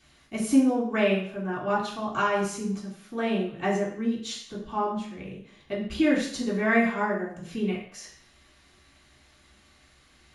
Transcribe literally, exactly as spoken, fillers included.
A single ray from that watchful eye seemed to flame as it reached the palm tree and pierced to the very heart of the phoenix.